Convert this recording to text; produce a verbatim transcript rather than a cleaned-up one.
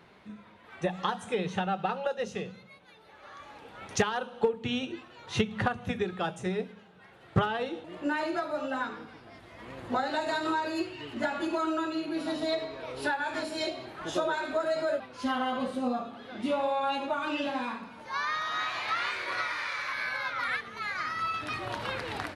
যে আজকে সারা বাংলাদেশে চার কোটি শিক্ষার্থীদের কাছে প্রায় নাইবা বললাম পয়লা জানুয়ারি জাতি বর্ণ নির্বিশেষে সারা দেশে সবার ঘরে ঘরে সারা বছর জয় বাংলা।